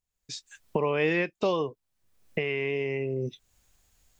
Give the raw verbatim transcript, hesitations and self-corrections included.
provee de todo. Eh,